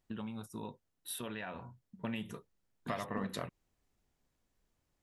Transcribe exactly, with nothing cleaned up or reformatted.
El domingo estuvo soleado, bonito, para aprovechar.